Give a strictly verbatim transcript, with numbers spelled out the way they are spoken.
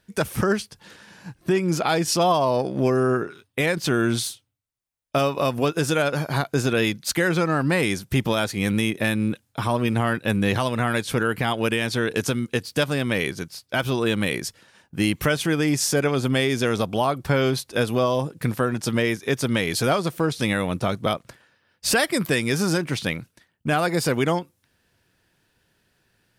The first things I saw were answers of, of what is it a is it a scare zone or a maze? People asking, and the and Halloween Horror and the Halloween Horror Nights Twitter account would answer, it's a it's definitely a maze. It's absolutely a maze. The press release said it was a maze. There was a blog post as well confirmed it's a maze. It's a maze. So that was the first thing everyone talked about. Second thing, this is interesting. Now, like I said, we don't